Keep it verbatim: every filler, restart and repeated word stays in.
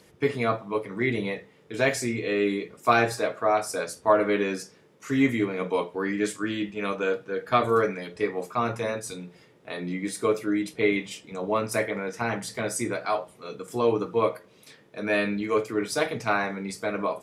picking up a book and reading it, there's actually a five-step process. Part of it is previewing a book, where you just read, you know, the, the cover and the table of contents, and, and you just go through each page, you know, one second at a time, just kind of see the out, uh, the flow of the book. And then you go through it a second time, and you spend about